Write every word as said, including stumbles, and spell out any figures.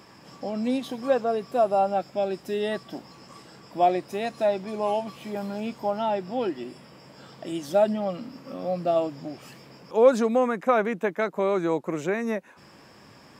Oni nisu gledali tada na kvalitetu. Kvaliteta je bilo ovčije mliko najbolji i za njom onda odbuši. Ovdje u mome kraju vidite kako je ovdje okruženje.